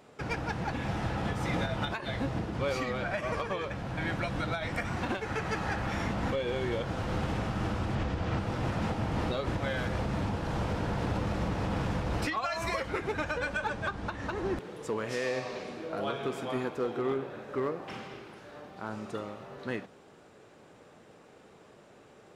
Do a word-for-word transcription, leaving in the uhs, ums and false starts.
You see that hashtag? Wait, wait, wait. Oh, let me block the light. Wait, there we go. Nope. Oh, yeah. Cheap ice cream! So we're here at Lacto City Heto Guru, Guru and uh, mate.